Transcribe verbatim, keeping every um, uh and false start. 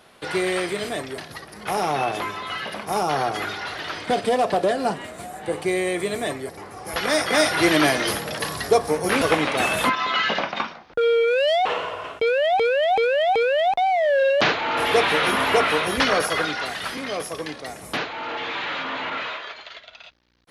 Perché viene meglio. Ah, ah. Perché la padella? Perché viene meglio. Per me, me viene meglio. Dopo ognuno come pare. Dopo, dopo ognuno la sa come pare. Ognuno la sa come pare.